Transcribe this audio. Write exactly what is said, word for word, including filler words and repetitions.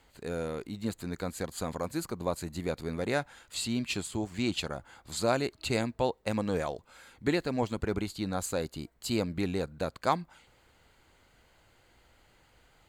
Единственный концерт в Сан-Франциско двадцать девятого января в семь часов вечера в зале Temple Emmanuel. Билеты можно приобрести на сайте тембилет точка ком.